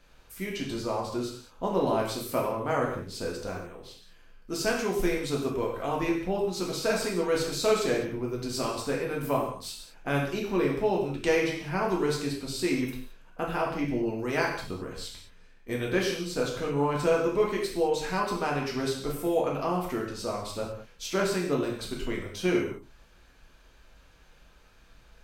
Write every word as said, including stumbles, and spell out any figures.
future disasters on the lives of fellow Americans, says Daniels. The central themes of the book are the importance of assessing the risk associated with a disaster in advance, and equally important, gauging how the risk is perceived and how people will react to the risk. In addition, says Kundreiter, the book explores how to manage risk before and after a disaster, stressing the links between the two.